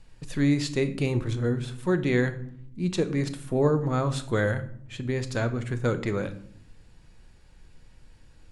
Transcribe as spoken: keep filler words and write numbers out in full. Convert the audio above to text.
Three state game preserves for deer, each at least four miles square, should be established without delay.